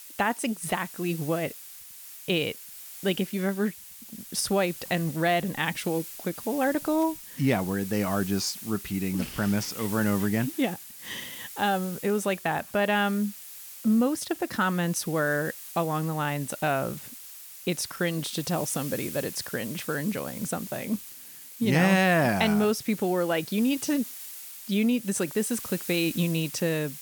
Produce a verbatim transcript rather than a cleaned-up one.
that's exactly what it, like if you've ever swiped and read an actual Clickhole article. Yeah, where they are just repeating the premise over and over again. Yeah. Um, it was like that. But um, most of the comments were along the lines of, it's cringe to tell somebody that it's cringe for enjoying something. You yeah. know? And most people were like, you need to, you need this, like, this is clickbait. You need to